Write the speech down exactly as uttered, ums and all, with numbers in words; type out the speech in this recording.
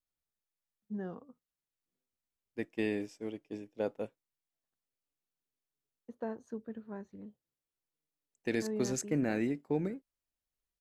No, ¿De qué es? ¿Sobre qué se trata? está súper fácil. Te Tres doy una cosas que pista. nadie come.